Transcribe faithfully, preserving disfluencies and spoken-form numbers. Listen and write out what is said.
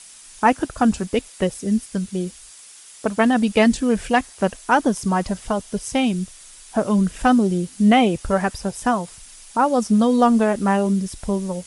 I could contradict this instantly, but when I began to reflect that others might have felt the same, her own family, nay, perhaps herself, I was no longer at my own disposal.